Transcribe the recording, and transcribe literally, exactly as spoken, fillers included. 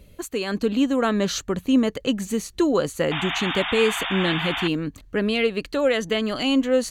Të janë të lidhura me shpërthimet ekzistuese dyqind e pesë nën hetim. Premieri Victoria's Daniel Andrews